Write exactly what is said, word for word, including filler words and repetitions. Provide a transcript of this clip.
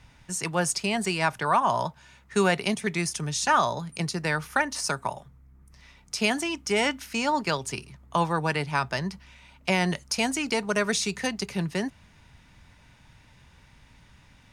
It was Tansy, after all, who had introduced Michelle into their French circle. Tansy did feel guilty over what had happened, and Tansy did whatever she could to convince